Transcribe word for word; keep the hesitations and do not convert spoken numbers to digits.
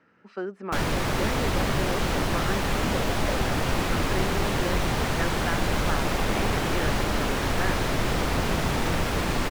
Foods Market.